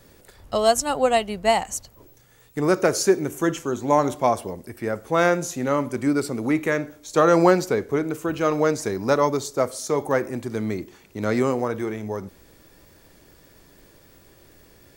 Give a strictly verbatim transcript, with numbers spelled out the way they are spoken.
Oh, that's not what I do best. You're gonna let that sit in the fridge for as long as possible. If you have plans, you know, to do this on the weekend, start on Wednesday. Put it in the fridge on Wednesday. Let all this stuff soak right into the meat. You know, you don't want to do it anymore.